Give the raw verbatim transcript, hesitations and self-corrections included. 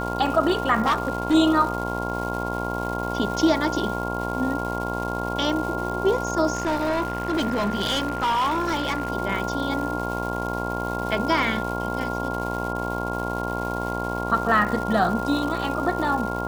Em có biết làm món thịt chiên không? Thịt chiên đó chị? Ừ. Em cũng biết sơ sơ. Thôi bình thường thì em có hay ăn thịt gà chiên, cánh gà, cánh gà chiên. Hoặc là thịt lợn chiên á, em có biết không?